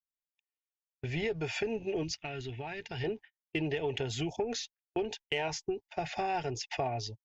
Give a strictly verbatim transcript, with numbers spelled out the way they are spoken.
Wir befinden uns also weiterhin in der Untersuchungs- und ersten Verfahrensphase.